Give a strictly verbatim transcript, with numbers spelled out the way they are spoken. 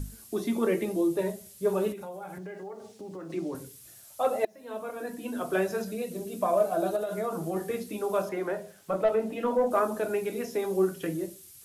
उसी को रेटिंग बोलते हैं। ये वही लिखा हुआ है hundred volt to twenty volt. अब ऐसे यहाँ पर मैंने तीन अप्लायंसेस लिए जिनकी पावर अलग अलग है और वोल्टेज तीनों का सेम है, मतलब इन तीनों को काम करने के लिए सेम वोल्ट चाहिए।